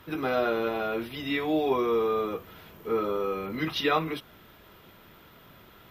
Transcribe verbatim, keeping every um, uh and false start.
de ma vidéo euh, euh, multi-angle.